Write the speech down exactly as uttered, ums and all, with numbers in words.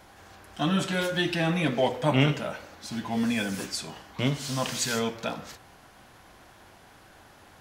Ja, nu ska jag vika ner bakpappret mm. här. Så vi kommer ner en bit så. Mm. Sen applicerar jag upp den.